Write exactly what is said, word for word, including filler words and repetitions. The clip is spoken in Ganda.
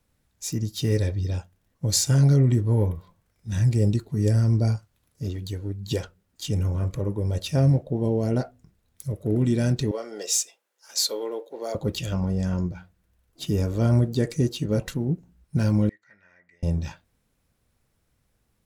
sirikyerabira. Osanga luliba olwo nange ndi kuyamba eyo gye bujja. Kino Wampologoma kyamukuba wala okuwulira nti wammese asobola okubaako kyamuyamba. Kyeyava amuggyako ekibatu n'amuleka n'agenda.